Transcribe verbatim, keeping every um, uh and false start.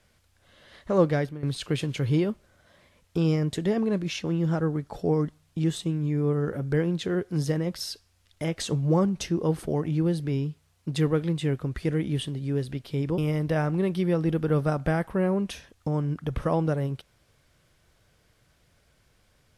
Hello guys, my name is Christian Trujillo, and today I'm going to be showing you how to record using your Behringer Xenex X one two zero four U S B directly into your computer using the U S B cable. And uh, I'm going to give you a little bit of a background on the problem that I encountered.